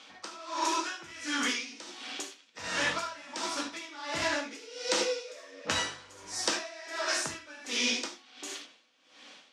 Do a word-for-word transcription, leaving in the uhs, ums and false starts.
Oh, the misery. Everybody wants to be my enemy. Spare the sympathy.